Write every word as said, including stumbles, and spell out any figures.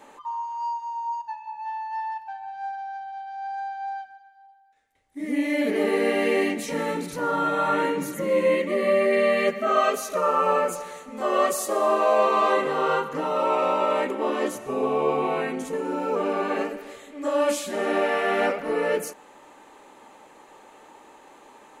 In ancient times, beneath the stars, the Son of God was born to earth. The shepherds